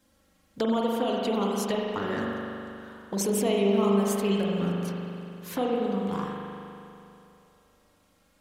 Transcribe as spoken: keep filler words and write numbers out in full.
De hade följt Johannes döparen. Och så säger Johannes till dem att följ honom där.